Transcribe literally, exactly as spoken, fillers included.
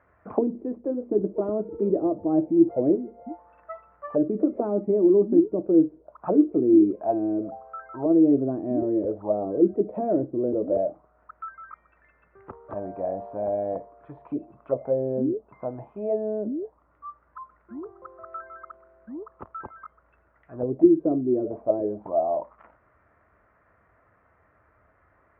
Point system, so the flowers speed it up by a few points. So if we put flowers here, it will also stop us, hopefully, um, running over that area as well. At least deter us a little bit. There we go, so just keep dropping some here. And then we'll do some the other side as well.